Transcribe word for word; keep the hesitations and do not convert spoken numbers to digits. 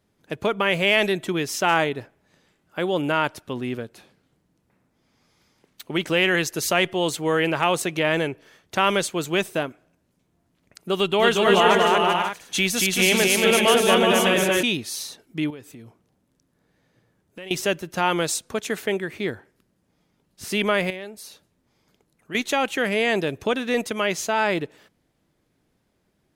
and put my hand into his side, I will not believe it." A week later, his disciples were in the house again, and Thomas was with them. Though the doors, the doors were locked, locked Jesus, Jesus came and stood among them and said, "Peace be with you." Then he said to Thomas, "Put your finger here. See my hands? Reach out your hand and put it into my side.